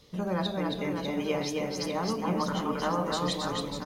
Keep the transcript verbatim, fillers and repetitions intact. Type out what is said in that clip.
dentro de las penitenciarías deseado como resultado de sus estudios.